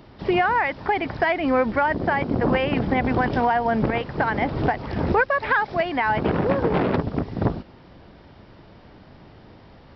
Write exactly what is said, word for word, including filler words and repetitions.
We are. It's quite exciting. We're broadside to the waves, and every once in a while one breaks on us, but we're about halfway now, I think. Woo!